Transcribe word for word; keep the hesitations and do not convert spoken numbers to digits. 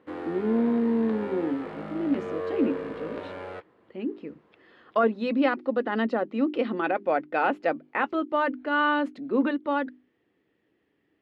मैंने सोचा ही नहीं था जोश। Thank you. और ये भी आपको बताना चाहती हूँ कि हमारा पॉडकास्ट अब एप्पल पॉडकास्ट, गूगल पॉड